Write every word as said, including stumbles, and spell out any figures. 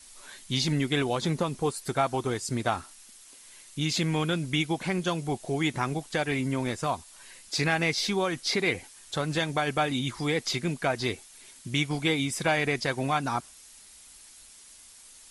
이십육일 워싱턴 포스트가 보도했습니다. 이 신문은 미국 행정부 고위 당국자를 인용해서 지난해 시월 칠일 전쟁 발발 이후에 지금까지 미국에 이스라엘에 제공한 앞